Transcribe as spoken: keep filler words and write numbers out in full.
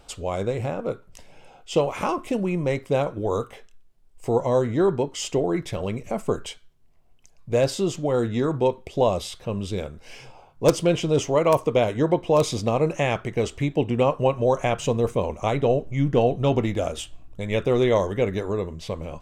That's why they have it. So how can we make that work for our yearbook storytelling effort? This is where Yearbook Plus comes in. Let's mention this right off the bat. Yearbook Plus is not an app because people do not want more apps on their phone. I don't, you don't, nobody does. And yet there they are. We got to get rid of them somehow.